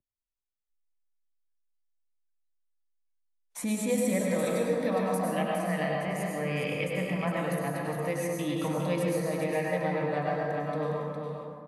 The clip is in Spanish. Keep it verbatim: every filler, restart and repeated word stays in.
Sí, sí es cierto. Y yo creo que vamos a hablar más adelante sobre este tema de los transportes y como tú dices, o sea, llegar de madrugada de pronto